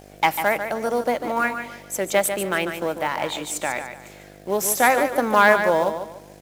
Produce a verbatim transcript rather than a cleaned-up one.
effort a little bit more, so just be mindful of that as you start. We'll start with the marble